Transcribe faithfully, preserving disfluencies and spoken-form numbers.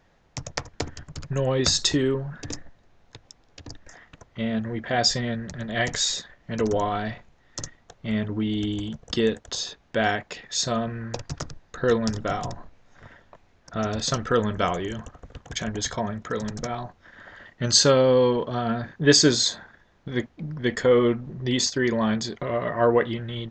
noise two, and we pass in an X and a Y, and we get back some Perlin val, uh, some Perlin value, which I'm just calling Perlin val. And so uh, this is the the code. These three lines are, are what you need